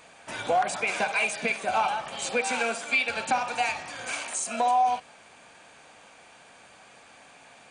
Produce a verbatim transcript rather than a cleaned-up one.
Bar spin to ice pick to up. Switching those feet at the top of that small